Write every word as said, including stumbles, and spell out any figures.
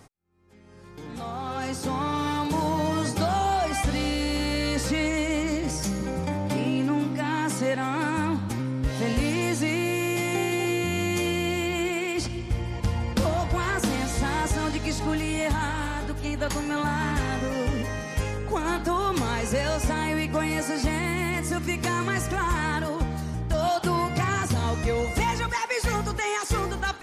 Nós somos dois tristes que nunca serão felizes. Tô com a sensação de que escolhi errado quem tá do meu lado. Quanto mais eu saio e conheço gente, isso fica mais claro. Todo casal que eu vejo bebe junto, tem assunto, tá